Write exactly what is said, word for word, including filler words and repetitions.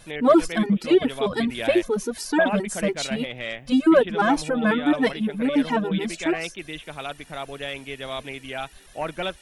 most undutiful and faithless of servants, said she, do you at last remember that you really have a mistress?